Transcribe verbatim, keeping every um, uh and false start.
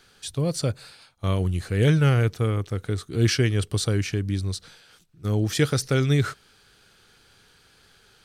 ситуация, а у них реально это такое решение, спасающее бизнес. У всех остальных